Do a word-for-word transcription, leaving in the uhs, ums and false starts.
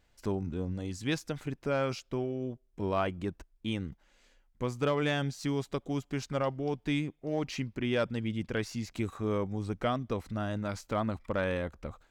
на известном фритайл, что Plug It In. Поздравляем всего с такой успешной работой. Очень приятно видеть российских музыкантов на иностранных проектах.